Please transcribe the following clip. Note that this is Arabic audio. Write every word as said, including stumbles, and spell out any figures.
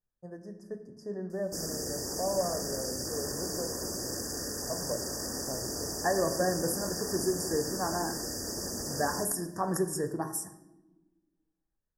إذا جيت تفك تشيل البيض من الطاوة أفضل. أيوة فاهم، بس أنا بشوف زيت الزيتون أنا بحس طعم زيت الزيتون أحسن.